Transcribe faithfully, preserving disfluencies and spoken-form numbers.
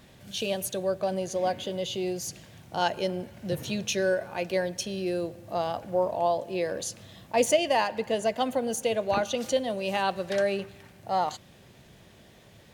chance to work on these election issues uh, in the future, I guarantee you uh, we're all ears. I say that because I come from the state of Washington, and we have a very uh,